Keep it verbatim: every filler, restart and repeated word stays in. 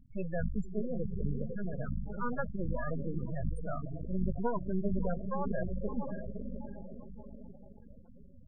till den historiska miljöen. Alla tror jag är det hälsa. Under vapenvilartalet